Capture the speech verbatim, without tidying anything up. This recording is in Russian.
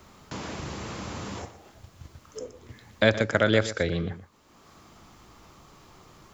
Это королевское имя.